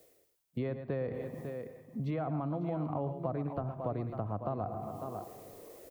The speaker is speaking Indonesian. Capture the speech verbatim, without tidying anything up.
yete jia manumon au parintah-parintah hatala